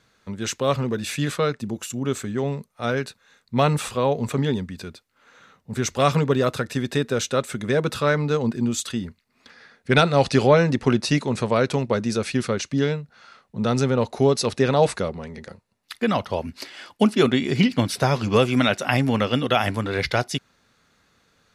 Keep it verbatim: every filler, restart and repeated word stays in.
Und wir sprachen über die Vielfalt, die Buxtehude für Jung, Alt, Mann, Frau und Familien bietet. Und wir sprachen über die Attraktivität der Stadt für Gewerbetreibende und Industrie. Wir nannten auch die Rollen, die Politik und Verwaltung bei dieser Vielfalt spielen. Und dann sind wir noch kurz auf deren Aufgaben eingegangen. Genau, Torben. Und wir unterhielten uns darüber, wie man als Einwohnerin oder Einwohner der Stadt sich